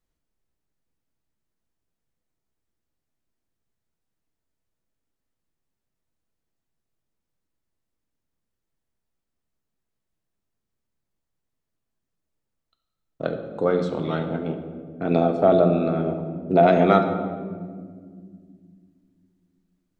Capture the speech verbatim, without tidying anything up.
طيب كويس والله يعني. انا فعلا، لا يعني أنا